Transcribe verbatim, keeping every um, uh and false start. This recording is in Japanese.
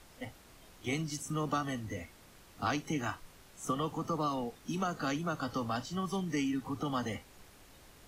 現実の場面で相手がその言葉を今か今かと待ち望んでいることまで